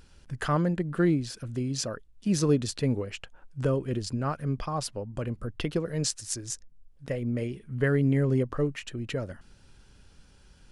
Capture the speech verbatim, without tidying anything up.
The common degrees of these are easily distinguished, though it is not impossible, but in particular instances they may very nearly approach to each other.